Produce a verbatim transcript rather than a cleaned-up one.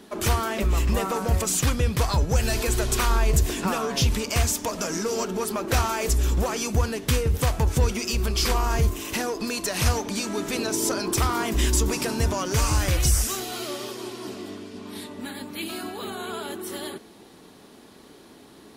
Never one for swimming, but I went against the tide. No G P S, but the Lord was my guide. Why you wanna give up before you even try? Help me to help you within a certain time, so we can live our lives.